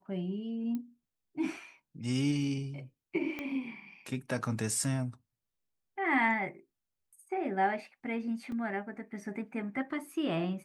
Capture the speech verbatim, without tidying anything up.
aí. E o que que tá acontecendo? Ah, sei lá, eu acho que pra gente morar com outra pessoa tem que ter muita paciência.